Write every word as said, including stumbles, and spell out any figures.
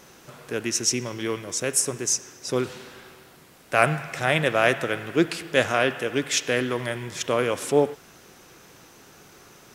der diese siebenhundert Millionen ersetzt, und es soll dann keine weiteren Rückbehalte, Rückstellungen, Steuervor